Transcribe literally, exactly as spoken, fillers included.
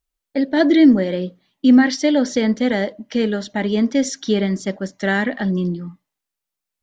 El padre muere y Marcelo se entera que los parientes quieren secuestrar al niño.